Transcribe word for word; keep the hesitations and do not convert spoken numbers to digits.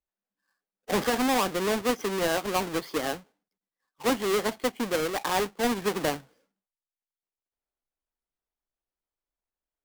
Contrairement à de nombreux seigneurs languedociens, Roger reste fidèle à Alphonse Jourdain.